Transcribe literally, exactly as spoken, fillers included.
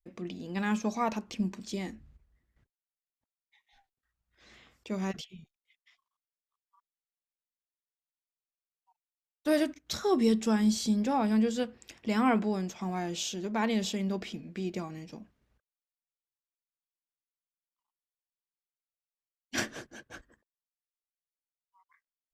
不理，你跟他说话他听不见，就还挺，对，就特别专心，就好像就是两耳不闻窗外事，就把你的声音都屏蔽掉那种。